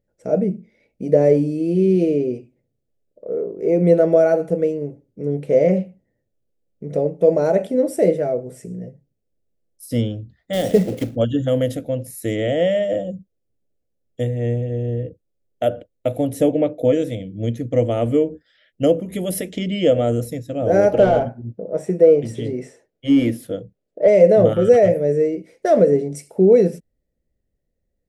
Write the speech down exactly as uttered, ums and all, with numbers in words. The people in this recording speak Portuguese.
sabe? E daí, eu, minha namorada também não quer, então tomara que não seja algo assim, né? Sim. É, o que pode realmente acontecer é, é a- acontecer alguma coisa, assim, muito improvável, não porque você queria, mas assim, sei lá, Ah, outra tá. Um acidente, se pedir. diz. Isso. É, não, Mas, pois é, mas aí. Não, mas a gente se cuida,